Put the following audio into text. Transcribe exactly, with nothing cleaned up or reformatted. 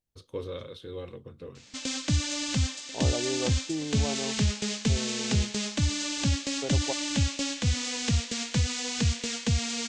Las cosas, Eduardo, cuéntame. Hola Diego, sí, bueno, eh, pero